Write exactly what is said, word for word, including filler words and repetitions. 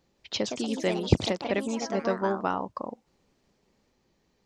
V českých zemích před první světovou válkou.